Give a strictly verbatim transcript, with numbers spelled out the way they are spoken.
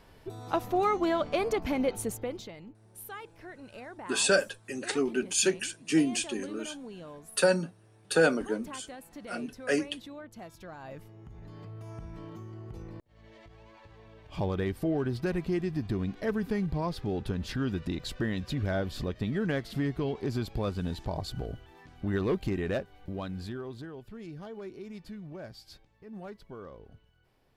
a four-wheel independent suspension, side curtain airbags. The set included six Gene Stealers, ten Termagants, and eight. Holiday Ford is dedicated to doing everything possible to ensure that the experience you have selecting your next vehicle is as pleasant as possible. We are located at one zero zero three Highway eighty-two West in Whitesboro.